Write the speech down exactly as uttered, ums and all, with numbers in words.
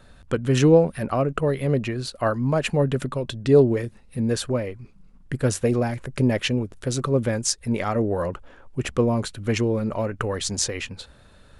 But visual and auditory images are much more difficult to deal with in this way, because they lack the connection with physical events in the outer world, which belongs to visual and auditory sensations.